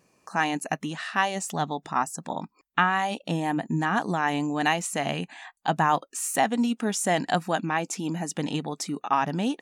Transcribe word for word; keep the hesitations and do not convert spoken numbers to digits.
clients at the highest level possible. I am not lying when I say about seventy percent of what my team has been able to automate